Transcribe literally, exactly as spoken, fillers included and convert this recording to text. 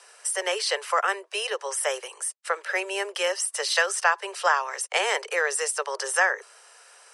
Destination for unbeatable savings, from premium gifts to show-stopping flowers and irresistible dessert.